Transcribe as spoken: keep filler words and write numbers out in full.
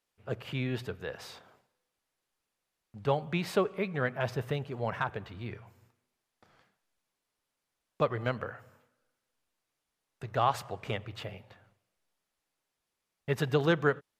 accused of this. Don't be so ignorant as to think it won't happen to you. But remember, the gospel can't be chained. It's a deliberate